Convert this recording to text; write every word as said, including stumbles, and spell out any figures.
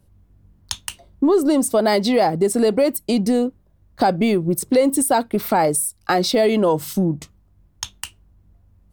Muslims for Nigeria, dey celebrate Eid-el-Kabir with plenty sacrifice and sharing of food.